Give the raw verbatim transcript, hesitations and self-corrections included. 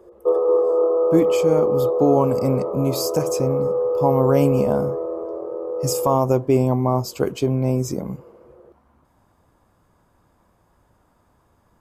Bucher was born in Neustetten, Pomerania, his father being a master at gymnasium.